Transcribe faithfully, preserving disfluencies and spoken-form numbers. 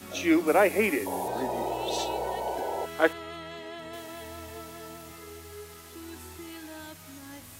you, but I hated reviews. I